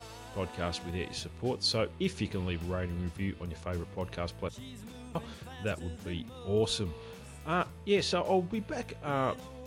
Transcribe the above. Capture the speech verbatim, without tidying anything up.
podcast without your support. So if you can leave a rating review on your favourite podcast platform, that would be awesome. Uh, yeah, so I'll be back uh,